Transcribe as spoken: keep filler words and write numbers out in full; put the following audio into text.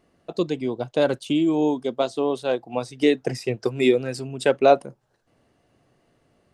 te equivocaste de archivo, ¿qué pasó? O sea, ¿cómo así que trescientos millones? Eso es mucha plata.